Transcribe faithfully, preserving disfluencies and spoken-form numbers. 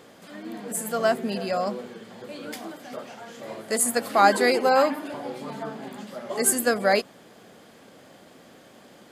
This is the left medial. This is the quadrate lobe. This is the right